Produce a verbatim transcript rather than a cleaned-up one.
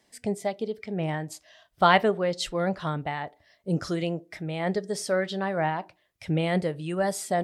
consecutive commands, five of which were in combat, including command of the surge in Iraq, command of U S Central